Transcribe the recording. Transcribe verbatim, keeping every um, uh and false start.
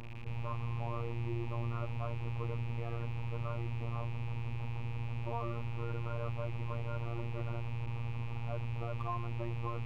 Nothing more, you don't have time to put them together tonight, you know. Or for the matter of fact, you might not have internet. That's uh, common Facebook.